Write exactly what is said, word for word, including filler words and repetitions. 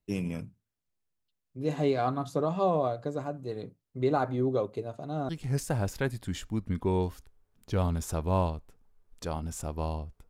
يعني. دي حقيقة. انا بصراحة كذا حد بيلعب یوگا وكده فانا یک حس حسرتی توش بود، میگفت جان ثبات، جان ثبات.